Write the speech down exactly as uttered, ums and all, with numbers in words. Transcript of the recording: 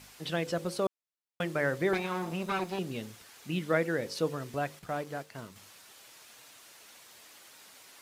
In tonight's episode, we're joined by our very own Levi Damien, lead writer at silver and black pride dot com.